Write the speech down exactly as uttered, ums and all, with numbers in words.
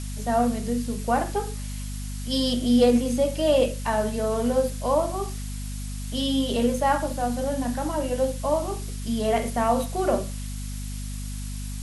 estaba durmiendo en su cuarto y, y él dice que abrió los ojos y él estaba acostado solo en la cama, abrió los ojos y era, estaba oscuro.